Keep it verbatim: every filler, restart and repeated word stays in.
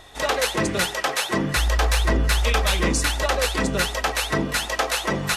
El bailecito de Cristo.